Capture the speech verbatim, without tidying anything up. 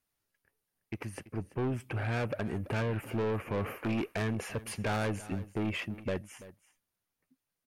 It is proposed to have an entire floor for free and subsidized inpatient beds.